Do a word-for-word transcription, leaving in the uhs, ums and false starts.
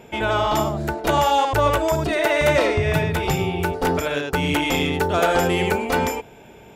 నా పాపము చేయని ప్రతిష్ఠ నింపు